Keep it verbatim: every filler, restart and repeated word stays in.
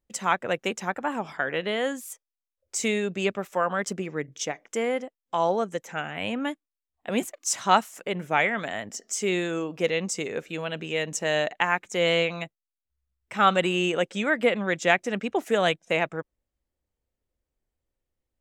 talk like they talk about how hard it is to be a performer, to be rejected all of the time. I mean, it's a tough environment to get into if you want to be into acting, comedy. Like, you are getting rejected and people feel like they have